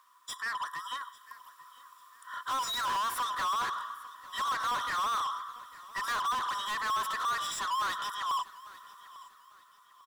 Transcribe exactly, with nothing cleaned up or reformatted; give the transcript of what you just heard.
Spirit within you? Oh, you are from God? You are not your own. In that life when you gave your life to Christ, you said, Lord, I give you